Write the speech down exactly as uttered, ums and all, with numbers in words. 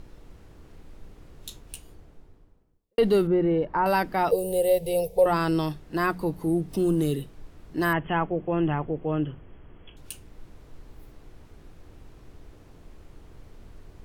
Edobere alaka unere dị mkpụrụ anọ n'akụkụ ukwu unere na-acha akwụkwọ ndụ akwụkwọ ndụ.